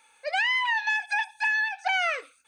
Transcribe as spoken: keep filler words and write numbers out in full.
No, let's do sandwiches!